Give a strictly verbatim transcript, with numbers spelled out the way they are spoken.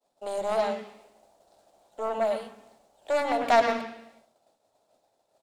มีเรื่องรู้ไหมเรื่องนั้นกลายเป็น